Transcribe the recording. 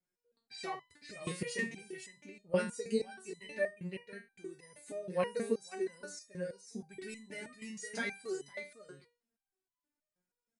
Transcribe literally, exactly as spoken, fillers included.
shop efficiently. Once again, indebted, indebted to their four wonderful spinners, spinners who between them stifled